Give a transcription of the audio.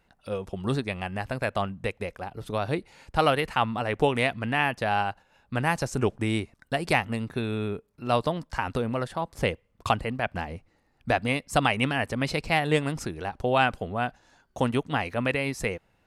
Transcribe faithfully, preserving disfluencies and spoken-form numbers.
เออผมรู้สึกอย่างนั้นนะตั้งแต่ตอนเด็กๆแล้วรู้สึกว่าเฮ้ยถ้าเราได้ทำอะไรพวกนี้มันน่าจะมันน่าจะสนุกดีและอีกอย่างนึงคือเราต้องถามตัวเองว่าเราชอบเสพคอนเทนต์แบบไหนแบบนี้สมัยนี้มันอาจจะไม่ใช่แค่เรื่องหนังสือละเพราะว่าผมว่าคนยุคใหม่ก็ไม่ได้เสพ